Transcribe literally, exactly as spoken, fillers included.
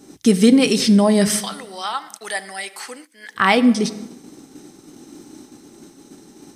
gewinne ich neue Follower oder neue Kunden eigentlich